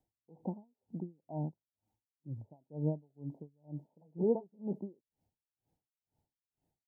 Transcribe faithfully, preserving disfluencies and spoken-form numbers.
Österreich, die, äh, das scheint ja sehr berühmt zu sein. Vielleicht will ich mit die